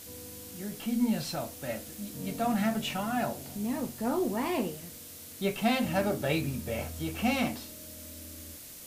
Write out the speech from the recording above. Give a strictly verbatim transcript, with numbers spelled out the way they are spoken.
You're kidding yourself, Beth. You don't have a child. No, go away. You can't have a baby, Beth. You can't.